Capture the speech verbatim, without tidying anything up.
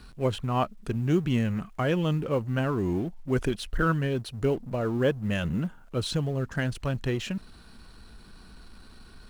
Was not the Nubian island of Meru, with its pyramids built by red men, a similar transplantation?